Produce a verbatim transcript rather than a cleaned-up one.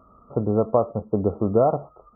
безопасности государств